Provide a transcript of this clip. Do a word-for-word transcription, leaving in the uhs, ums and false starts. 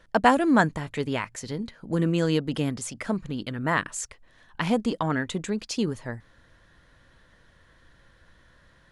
About a month after the accident, when Amelia began to see company in a mask, I had the honor to drink tea with her.